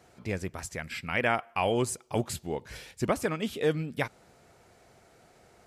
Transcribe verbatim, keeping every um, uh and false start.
der Sebastian Schneider aus Augsburg. Sebastian und ich, ähm, ja,